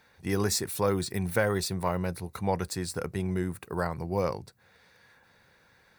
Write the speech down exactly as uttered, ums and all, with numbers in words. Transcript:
the illicit flows in various environmental commodities that are being moved around the world.